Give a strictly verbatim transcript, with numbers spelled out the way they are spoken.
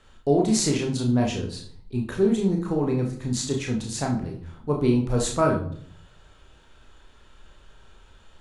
All decisions and measures, including the calling of the Constituent Assembly, were being postponed.